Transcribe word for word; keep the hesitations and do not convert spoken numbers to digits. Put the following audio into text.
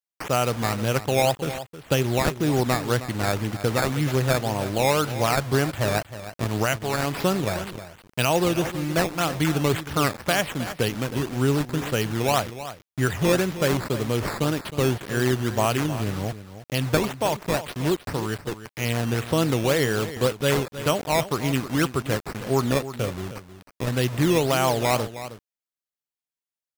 side of my medical office, they likely will not recognize me because I usually have on a large, wide-brimmed hat and wraparound sunglasses. And although this may not be the most current fashion statement, it really can save your life. Your head and face are the most sun-exposed area of your body in general, and baseball caps look terrific, and they're fun to wear, but they don't offer any ear protection or neck coverage, and they do allow a lot of